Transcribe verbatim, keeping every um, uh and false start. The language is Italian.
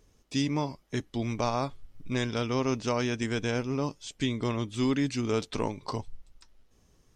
Timo e Pumbaa, nella loro gioia di vederlo, spingono Zuri giù dal tronco.